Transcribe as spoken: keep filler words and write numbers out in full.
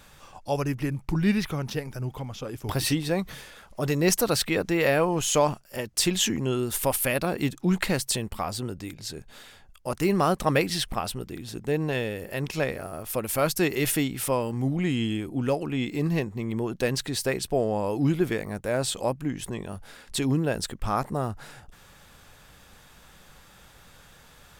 og hvor det bliver den politiske håndtering, der nu kommer så i fokus. Præcis, ikke? Og det næste, der sker, det er jo så, at tilsynet forfatter et udkast til en pressemeddelelse. Og det er en meget dramatisk pressemeddelelse. Den øh, anklager for det første F E for mulig ulovlig indhentning imod danske statsborgere og udlevering af deres oplysninger til udenlandske partnere.